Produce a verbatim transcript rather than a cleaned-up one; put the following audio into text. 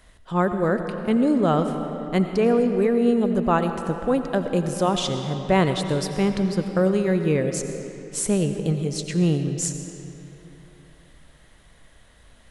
Hard work and new love and daily wearying of the body to the point of exhaustion had banished those phantoms of earlier years, save in his dreams.